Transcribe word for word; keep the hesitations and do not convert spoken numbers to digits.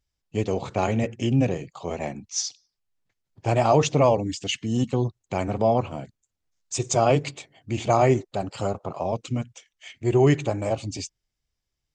jedoch deine innere Kohärenz. Deine Ausstrahlung ist der Spiegel deiner Wahrheit. Sie zeigt, wie frei dein Körper atmet, wie ruhig dein Nervensystem